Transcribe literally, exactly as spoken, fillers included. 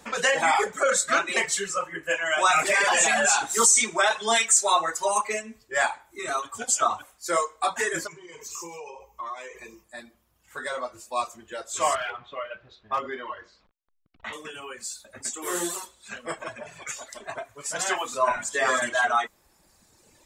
But then yeah. you can post good Maybe. pictures of your dinner. Web captions. You'll see web links while we're talking. Yeah. You know, cool stuff. So, update is something that's cool, all right, and, and forget about this Flotsam and Jetsam. Sorry, I'm sorry, that pissed me off. Ugly noise. Ugly noise. In stores. What's that? Still what's down that I